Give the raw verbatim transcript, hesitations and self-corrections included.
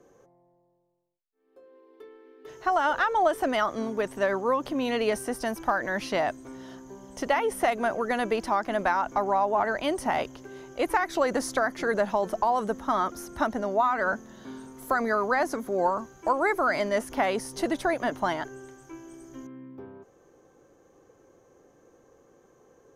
Hello, I'm Melissa Melton with the Rural Community Assistance Partnership. Today's segment we're going to be talking about a raw water intake. It's actually the structure that holds all of the pumps pumping the water from your reservoir, or river in this case, to the treatment plant.